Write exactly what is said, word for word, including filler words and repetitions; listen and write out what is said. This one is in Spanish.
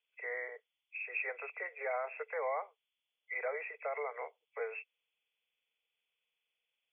que si sientes que ya se te va, ir a visitarla, ¿no? Pues